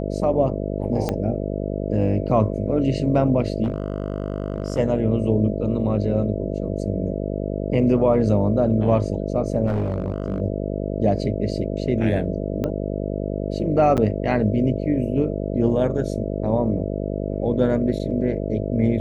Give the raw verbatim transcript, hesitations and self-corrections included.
Sabah mesela e, kalktım. Önce şimdi ben başlayayım. Senaryonun zorluklarını, maceralarını konuşalım seninle. Hem de bu aynı zamanda hani bir varsayımsal senaryo anlattığında gerçekleşecek bir şey değil yani. Şimdi abi yani bin iki yüzlü yıllardasın, tamam mı? O dönemde şimdi ekmeği